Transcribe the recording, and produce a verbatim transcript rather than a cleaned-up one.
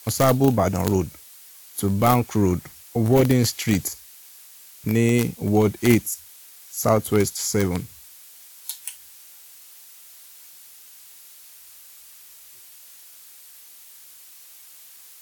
Osabo Ibadan Road to Bank Road, Warden Street, ní Ward eight, Southwest seven.